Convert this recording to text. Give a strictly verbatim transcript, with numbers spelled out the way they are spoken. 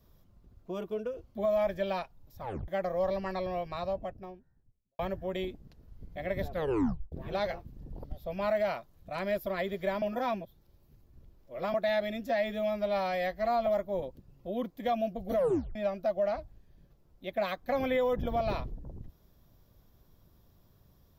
కోరుకుంటూ గోదావరి జిల్లా సాగడ రూరల్ మండలంలో మాధవపట్నం భానుపూడి వెంకటకృష్ణ ఇలాగా సుమారుగా రామేశ్వరం ఐదు గ్రామం ఉండరాము నూట యాభై నుంచి ఐదు వందల ఎకరాల వరకు పూర్తిగా ముంపు గురవు. ఇదంతా కూడా ఇక్కడ అక్రమ లేఅవుట్ల వల్ల